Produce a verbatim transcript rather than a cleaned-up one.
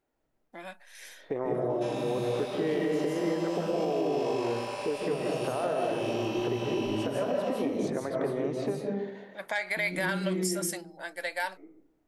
Aham. Tem um, um outro porque ele entra como, pelo que eu vi, tá? Premissa. É uma experiência, é uma experiência É para agregar no, e assim, agregar